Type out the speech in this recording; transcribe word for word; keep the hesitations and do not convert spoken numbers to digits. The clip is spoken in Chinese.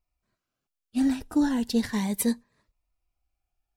原来孤儿这孩子